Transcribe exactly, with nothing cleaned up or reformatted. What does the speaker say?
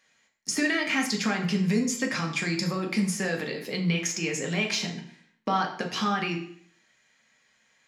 Sunak has to try and convince the country to vote Conservative in next year's election, but the party